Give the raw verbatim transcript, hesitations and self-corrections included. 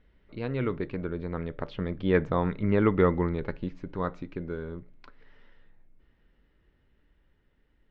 Ja nie lubię, kiedy ludzie na mnie patrzą, jak jedzą i nie lubię ogólnie takich sytuacji, kiedy